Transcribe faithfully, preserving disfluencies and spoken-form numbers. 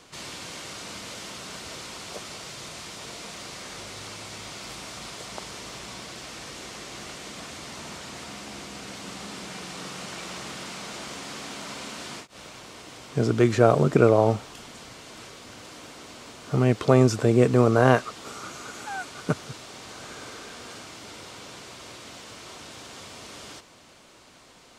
There's a big shot. Look at it all. How many planes did they get doing that?